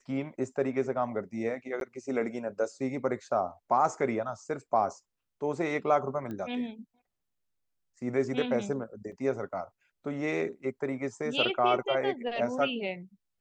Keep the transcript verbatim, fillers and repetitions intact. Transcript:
Scheme इस तरीके से काम करती है कि अगर किसी लड़की ने दसवीं की परीक्षा पास करी है ना, सिर्फ पास, तो उसे एक लाख रुपए मिल जाते हैं, हम्म सीधे सीधे हम्म पैसे हम्म में देती है सरकार। तो ये एक तरीके से ये सरकार चीज से का तो एक ऐसा, जरूरी है।